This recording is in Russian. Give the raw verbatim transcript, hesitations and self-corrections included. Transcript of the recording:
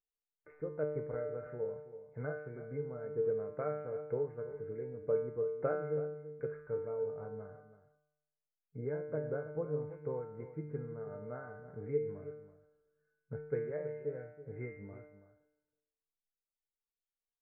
Все так и произошло. И наша любимая дядя Наташа тоже, к сожалению, погибла так же, как сказала она. Я тогда понял, что действительно она ведьма. Настоящая ведьма.